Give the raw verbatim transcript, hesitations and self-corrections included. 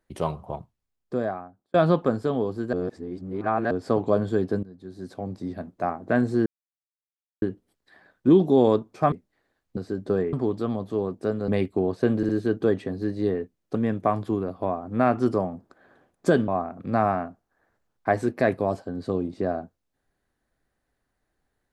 状况。对啊，虽然说本身我是在尼拉的受关税真的就是冲击很大，但是如果川普是对川普这么做，真的美国甚至是对全世界正面帮助的话，那这种正话，那还是概括承受一下。